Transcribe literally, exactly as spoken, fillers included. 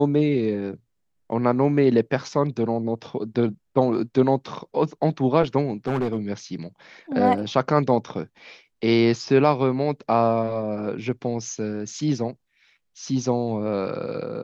nommé, euh, on a nommé les personnes de notre, de, dans- de notre entourage dans, dans les remerciements, Ouais. Euh, chacun d'entre eux. Et cela remonte à, je pense, euh, six ans. Six ans, euh,